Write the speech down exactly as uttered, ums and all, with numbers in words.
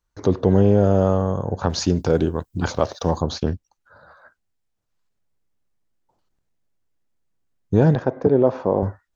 تلتمية وخمسين تقريبا، داخل على تلتمية وخمسين. يعني خدت لي لفة اه.